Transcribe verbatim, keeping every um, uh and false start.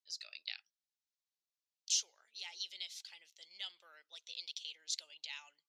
is going down. Sure. Yeah, even if kind of the number, like the indicator is going down,